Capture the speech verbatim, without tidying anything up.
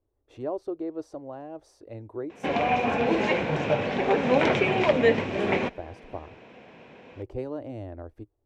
She also gave us some laughs and great selections. Fast Five. Michaela Ann, our